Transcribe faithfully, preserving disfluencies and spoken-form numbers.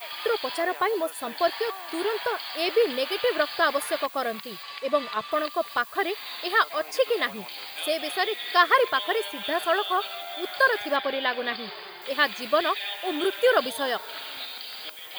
ଅସ୍ତ୍ରୋପଚାର ପାଇଁ ମୋ ସମ୍ପର୍କୀୟ ତୁରନ୍ତ এবি ନେଗେଟିଭ୍ ରକ୍ତ ଆବଶ୍ୟକ କରନ୍ତି ଏବଂ ଆପଣଙ୍କ ପାଖରେ ଏହା ଅଛି କି ନାହିଁ ସେ ବିଷୟରେ କାହାରି ପାଖରେ ସିଧାସଳଖ ଉତ୍ତର ଥିବା ପରି ଲାଗୁନାହିଁ। ଏହା ଜୀବନ ଓ ମୃତ୍ୟୁର ବିଷୟ।